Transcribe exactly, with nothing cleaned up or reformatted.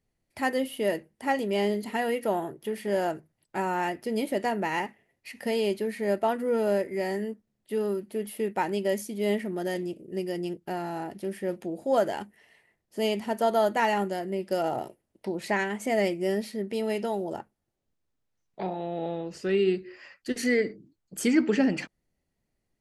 它的血，它里面还有一种就是啊、就凝血蛋白是可以就是帮助人就就去把那个细菌什么的凝那个凝呃就是捕获的，所以它遭到了大量的那个捕杀，现在已经是濒危动物了。哦，所以就是其实不是很常。